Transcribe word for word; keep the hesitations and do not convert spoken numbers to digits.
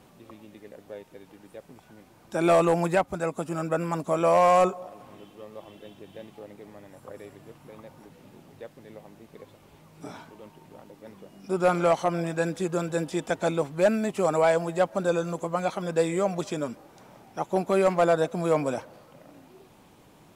di fi ndigal ak bàyyi tere di lu jàpp ci ñun te loolu mu jàppandal ko ci noonu ban man ko lool doon loo xam dañ ci benn coono ngir mën a nekk waaye day lu day nekk lu jàppandi loo xam dañ ko def sax du doon du ànd ak benn coono du doon loo xam ne dañ ciy doon dañ ciy takalluf benn coono waaye mu jàppandalal nu ko ba nga xam ne day yomb ci noonu ndax ku ko yombalal rek mu yomb la